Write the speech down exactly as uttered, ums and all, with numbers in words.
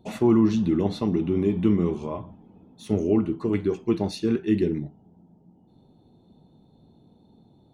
La morphologie de l'ensemble donné demeurera, son rôle de corridor potentiel également.